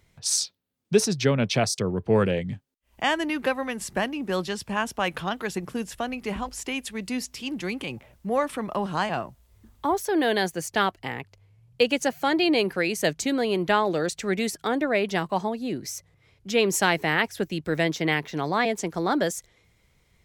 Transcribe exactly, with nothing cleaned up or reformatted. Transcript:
This is Jonah Chester reporting. And the new government spending bill just passed by Congress includes funding to help states reduce teen drinking. More from Ohio. Also known as the STOP Act, it gets a funding increase of two million dollars to reduce underage alcohol use. James Syphax with the Prevention Action Alliance in Columbus